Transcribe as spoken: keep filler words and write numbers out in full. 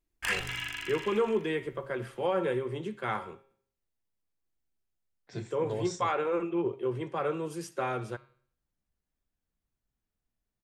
Eu, quando eu mudei aqui para Califórnia, eu vim de carro. Você- Então eu vim Nossa. parando, eu vim parando nos estados.